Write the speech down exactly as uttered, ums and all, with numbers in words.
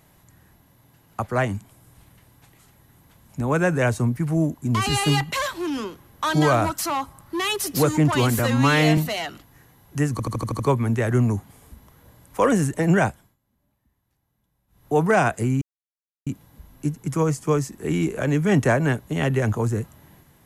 applying. Now, whether there are some people in the system who are working to undermine this government, I don't know. For instance, Enra, Obra, it, it was it was an event. I know. I didn't cause it.